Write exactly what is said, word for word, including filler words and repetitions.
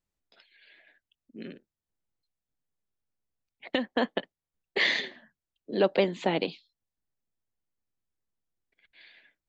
Mm, Lo pensaré.